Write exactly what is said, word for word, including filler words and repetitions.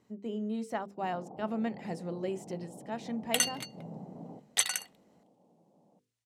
The New South Wales Government has released a discussion paper